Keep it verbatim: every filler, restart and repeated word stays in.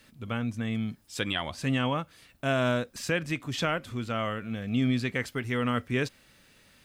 the band's name? Senyawa. Senyawa. Uh, Sergi Couchard, who's our uh, new music expert here on R P S.